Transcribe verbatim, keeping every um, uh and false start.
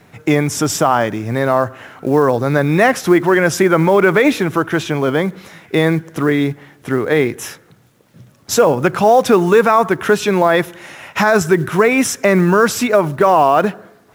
in society and in our world. And then next week, we're going to see the motivation for Christian living in three through eight. So, the call to live out the Christian life has the grace and mercy of God